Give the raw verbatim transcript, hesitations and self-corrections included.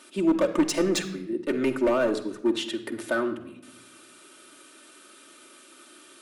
He will but pretend to read it and make lies with which to confound me.